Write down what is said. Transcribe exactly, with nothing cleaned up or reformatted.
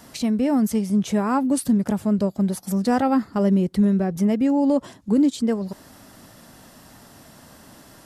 Шембе он сегизинчи август. Микрофондо Кундуз Кызылжарова, ал эми Түмөнбай Абдинабий уулу күн ичинде болгон.